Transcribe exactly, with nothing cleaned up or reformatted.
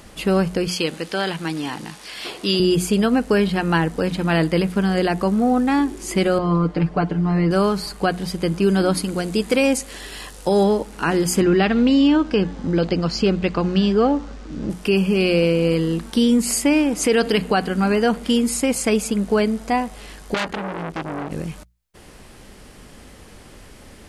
Yo estoy siempre, todas las mañanas. Y si no me pueden llamar, pueden llamar al teléfono de la comuna cero tres cuatro nueve dos, cuatro siete uno, dos cinco tres o al celular mío, que lo tengo siempre conmigo, que es el quince, cero tres cuatro nueve dos, quince, seiscientos cincuenta, cuatrocientos noventa y nueve.